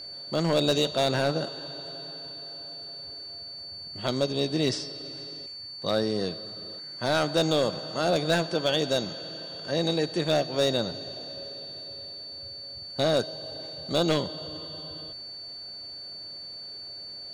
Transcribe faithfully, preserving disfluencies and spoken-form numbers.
من هو الذي قال هذا؟ محمد بن إدريس. طيب ها عبد النور، ما لك ذهبت بعيدا، أين الاتفاق بيننا؟ هات من هو؟